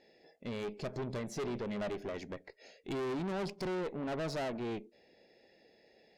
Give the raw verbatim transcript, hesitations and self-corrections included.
eh, che appunto è inserito nei vari flashback. E inoltre una cosa che